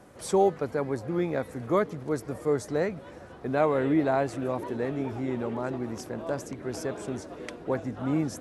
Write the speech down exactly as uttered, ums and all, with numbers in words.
soap that I was doing, I forgot it was the first leg. And now I realize, you know, after landing here in Oman with these fantastic receptions, what it means.